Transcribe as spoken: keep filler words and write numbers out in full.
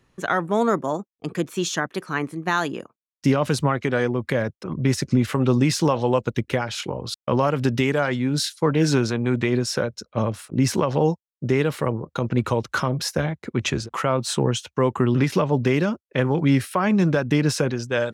are vulnerable and could see sharp declines in value. The office market I look at basically from the lease level up at the cash flows. A lot of the data I use for this is a new data set of lease level data from a company called CompStak, which is crowdsourced broker lease level data. And what we find in that data set is that